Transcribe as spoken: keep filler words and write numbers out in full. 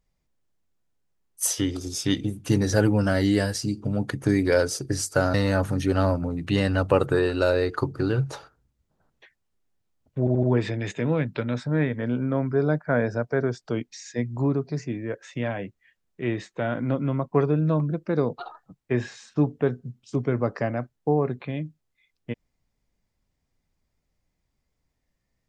Sí, sí, sí. ¿Y tienes alguna ahí así como que tú digas, esta eh, ha funcionado muy bien aparte de la de Copilot? Pues en este momento no se me viene el nombre a la cabeza, pero estoy seguro que sí, sí hay. Esta, no, no me acuerdo el nombre, pero es súper, súper bacana porque